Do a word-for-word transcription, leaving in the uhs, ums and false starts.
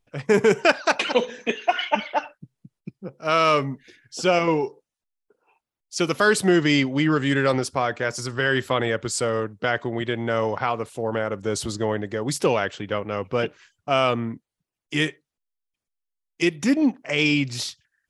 um, so, so the first movie, we reviewed it on this podcast. It's a very funny episode back when we didn't know how the format of this was going to go. We still actually don't know, but um, it, it didn't age